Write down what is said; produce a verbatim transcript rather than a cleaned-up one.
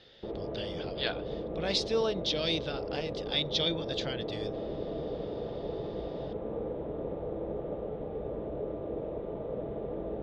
But there you have it. Yeah. But I still enjoy that. I, I enjoy what they're trying to do.